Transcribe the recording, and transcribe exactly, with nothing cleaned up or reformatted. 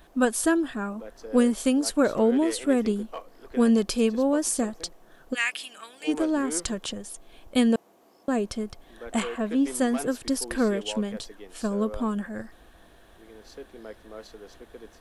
But somehow, when things were almost ready, when the table was set, lacking only the last touches, and the lighted, a heavy sense of discouragement fell upon her.